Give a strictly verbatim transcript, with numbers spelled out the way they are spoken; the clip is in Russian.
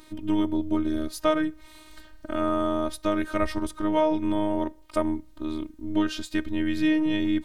другой был более старый. Старый хорошо раскрывал, но там в большей степени везения, и